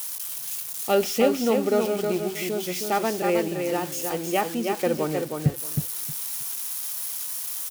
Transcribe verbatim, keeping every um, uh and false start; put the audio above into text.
Els seus nombrosos dibuixos estaven realitzats en llapis i carboni.